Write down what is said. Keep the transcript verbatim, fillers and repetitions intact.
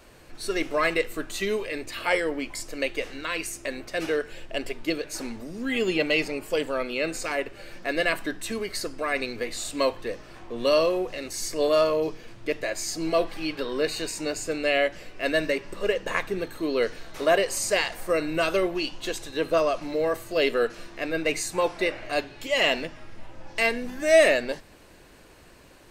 So they brined it for two entire weeks to make it nice and tender and to give it some really amazing flavor on the inside. And then after two weeks of brining, they smoked it low and slow, get that smoky deliciousness in there, and then they put it back in the cooler, let it set for another week just to develop more flavor, and then they smoked it again, and then